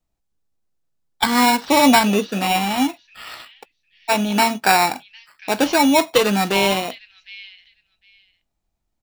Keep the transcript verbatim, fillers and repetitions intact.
ああ、そうなんですね。かになんか、私は思ってるので